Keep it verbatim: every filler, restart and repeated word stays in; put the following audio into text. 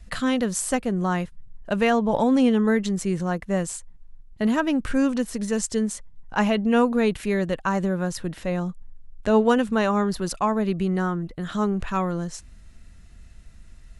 kind of second life, available only in emergencies like this, and having proved its existence, I had no great fear that either of us would fail, though one of my arms was already benumbed and hung powerless.